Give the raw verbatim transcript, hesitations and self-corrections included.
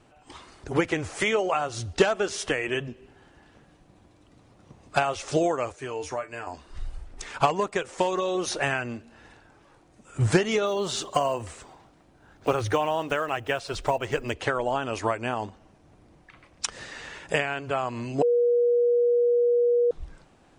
We can feel as devastated as Florida feels right now. I look at photos and videos of what has gone on there, and I guess it's probably hitting the Carolinas right now. And um,